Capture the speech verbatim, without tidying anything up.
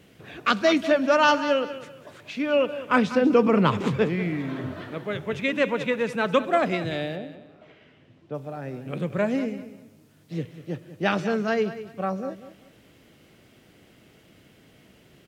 A teď jsem dorazil včil až sem do Brna. No po, počkejte, počkejte, snad do Prahy, ne? Do Prahy. No do Prahy. Já, já jsem tady v Praze.